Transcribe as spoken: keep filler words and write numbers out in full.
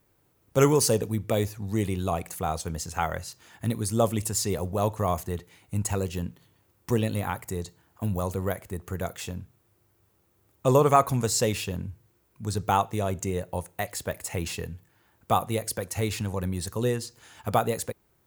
But I will say that we both really liked Flowers for Missus Harris, and it was lovely to see a well-crafted, intelligent, brilliantly acted, and well-directed production. A lot of our conversation was about the idea of expectation, about the expectation of what a musical is, about the expectation